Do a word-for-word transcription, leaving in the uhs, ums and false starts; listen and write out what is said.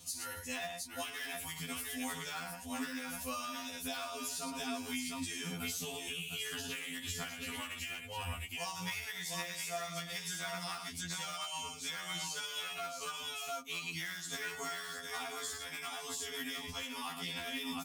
that. Wondered if we could afford that. Wondered if uh, that was something that we do. We sold it years later, just trying to run again, run again. Well, the main reason is uh, my kids are done hockey, so there was uh, about eight years there where I was spending almost every day playing hockey, and I didn't